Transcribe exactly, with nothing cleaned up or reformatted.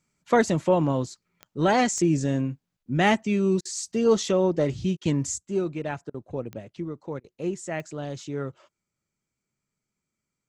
first and foremost, last season, Matthews still showed that he can still get after the quarterback. He recorded eight sacks last year,